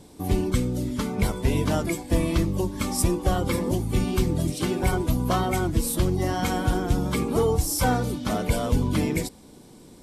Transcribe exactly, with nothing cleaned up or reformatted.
Na beira do tempo, sentado ouvindo, girando, falando e sonhando, samba da